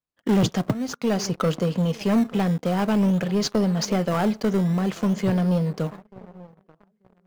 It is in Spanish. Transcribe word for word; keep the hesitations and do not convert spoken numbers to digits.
Los tapones clásicos de ignición planteaban un riesgo demasiado alto de un mal funcionamiento.